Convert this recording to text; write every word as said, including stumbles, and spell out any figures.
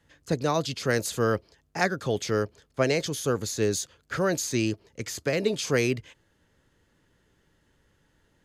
technology transfer, agriculture, financial services, currency, expanding trade,